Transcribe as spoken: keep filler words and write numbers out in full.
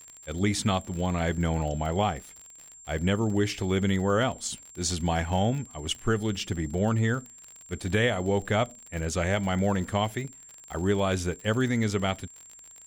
at least not the one I have known all my life. I've never wished to live anywhere else. This is my home. I was privileged to be born here, but today I woke up, and as I have my morning coffee, I realize that everything is about to